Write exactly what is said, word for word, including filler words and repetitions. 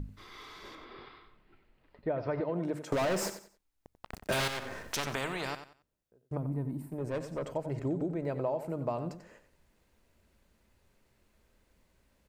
Ja, es war hier Only Live Twice. Äh, John Barry hat mal wieder, wie ich finde, selbst übertroffen. Ich lobe ihn ja am laufenden Band.